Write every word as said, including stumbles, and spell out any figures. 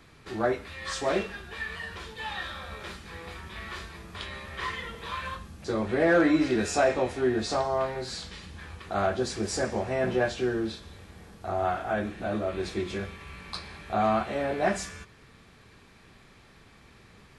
right swipe. So very easy to cycle through your songs uh, just with simple hand gestures. Uh, I, I love this feature. Uh, and that's